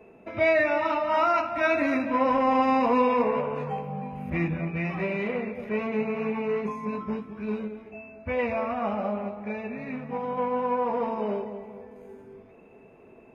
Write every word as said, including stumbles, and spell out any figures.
आकर वो फिर मेरे फेसबुक पे आकर वो